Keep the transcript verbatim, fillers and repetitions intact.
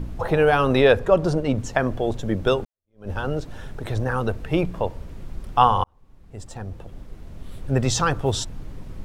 Walking around the earth, God doesn't need temples to be built with human hands, because now the people are his temple. And the disciples